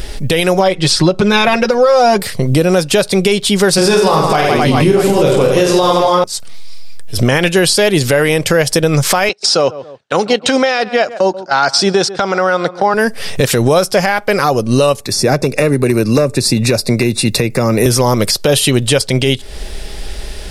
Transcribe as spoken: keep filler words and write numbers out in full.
Dana White just slipping that under the rug and getting us Justin Gaethje versus Islam fight. Might be beautiful. That's what Islam wants. His manager said he's very interested in the fight, so don't get too mad yet, folks. I see this coming around the corner. If it was to happen, I would love to see. I think everybody would love to see Justin Gaethje take on Islam, especially with Justin Gaethje